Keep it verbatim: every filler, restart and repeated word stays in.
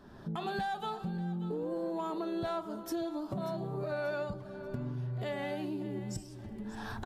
I'm a lover, ooh, I'm a lover to the whole world. Hey.